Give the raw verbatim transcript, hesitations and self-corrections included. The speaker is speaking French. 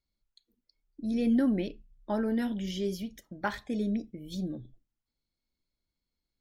Il est nommé en l'honneur du jésuite Barthélemy Vimont.